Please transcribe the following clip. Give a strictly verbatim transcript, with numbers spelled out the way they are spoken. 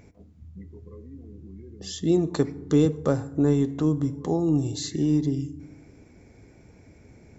свинка пеппа на ютубе полные серии